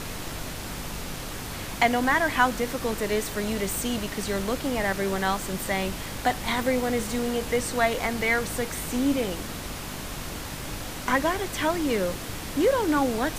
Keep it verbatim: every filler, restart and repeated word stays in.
And no matter how difficult it is for you to see, because you're looking at everyone else and saying, but everyone is doing it this way and they're succeeding. I gotta tell you, you don't know what's